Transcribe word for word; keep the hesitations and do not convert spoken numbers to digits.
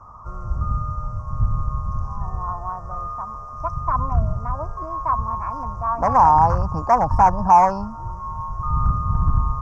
Ngoài bờ sông, sắc sông này nối với sông hồi nãy mình coi. Đúng rồi, thì có một sông thôi.